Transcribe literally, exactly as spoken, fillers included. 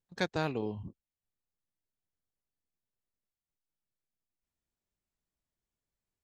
Un catálogo.